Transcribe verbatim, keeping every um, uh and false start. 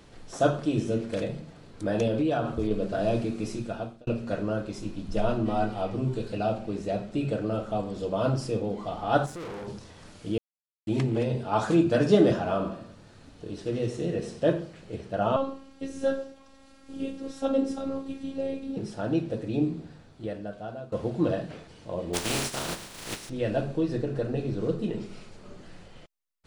सबकी इज्जत करें। मैंने अभी आपको ये बताया कि किसी का हक तलब करना, किसी की जान माल आबरू के खिलाफ कोई ज्यादती करना, खा वो ज़ुबान से हो खा हाथ से हो, ये दीन में आखिरी दर्जे में हराम है। तो इस वजह से रिस्पेक्ट, एहतराम, इज्जत, ये तो सब इंसानों की की जाएगी। इंसानी तकरीम ये अल्लाह ताला का हुक्म है और वो भी इंसान, इसलिए अलग कोई जिक्र करने की ज़रूरत ही नहीं।